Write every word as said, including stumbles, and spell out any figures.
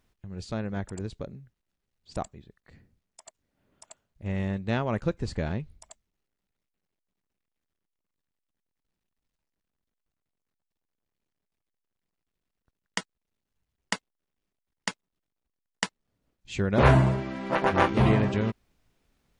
I'm going to assign a macro to this button. Stop music. And now when I click this guy, sure enough, Indiana Jones.